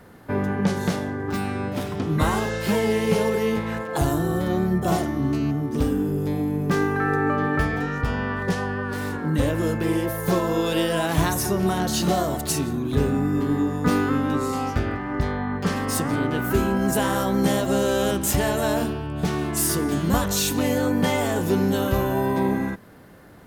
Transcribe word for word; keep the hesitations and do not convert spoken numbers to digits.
My peyote unbuttoned blue. Never before did I have so much love to lose. So many things I'll never tell her, so much we'll never know.